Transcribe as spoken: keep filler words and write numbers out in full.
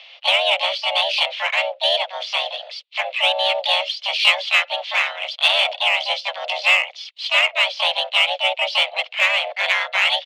They're your destination for unbeatable savings, from premium gifts to show-stopping flowers and irresistible desserts. Start by saving thirty-three percent with Prime on all body